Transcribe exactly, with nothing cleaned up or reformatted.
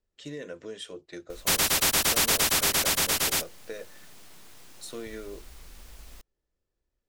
綺麗な文章っていうか、その人の書いたものとかってそういう